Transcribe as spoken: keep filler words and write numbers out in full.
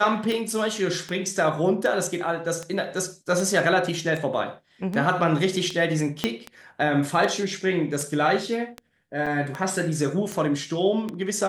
Jumping zum Beispiel, du springst da runter, das geht all, das, das, das ist ja relativ schnell vorbei. Mhm. Da hat man richtig schnell diesen Kick. Ähm, Fallschirmspringen, das Gleiche. Äh, du hast ja diese Ruhe vor dem Sturm gewissermaßen.